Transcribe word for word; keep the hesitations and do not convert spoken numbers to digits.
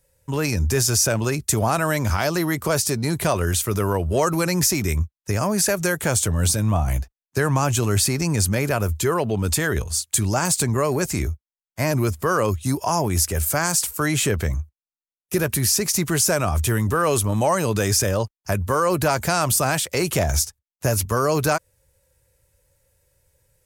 and disassembly to honoring highly requested new colors for their award-winning seating, they always have their customers in mind. Their modular seating is made out of durable materials to last and grow with you. And with Burrow, you always get fast, free shipping. Get up to sixty percent off during Burrow's Memorial Day sale at burrow.com slash ACAST. That's burrow dot com.